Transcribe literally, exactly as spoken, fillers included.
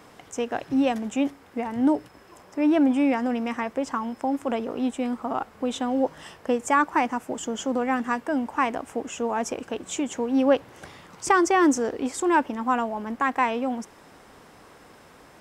这个叶霉菌原露。这个叶霉菌原露里面还有非常丰富的有益菌和微生物，可以加快它腐熟速度，让它更快的腐熟，而且可以去除异味。像这样子塑料瓶的话呢，我们大概用